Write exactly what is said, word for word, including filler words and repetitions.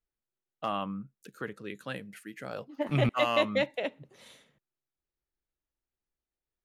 um, the critically acclaimed free trial. um,